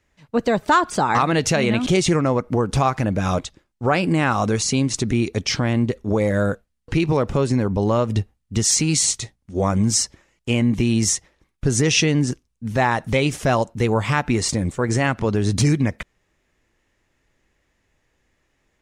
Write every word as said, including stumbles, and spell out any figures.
what their thoughts are. I'm going to tell you, you know? And in case you don't know what we're talking about, right now there seems to be a trend where people are posing their beloved deceased ones in these positions that they felt they were happiest in. For example, there's a dude in a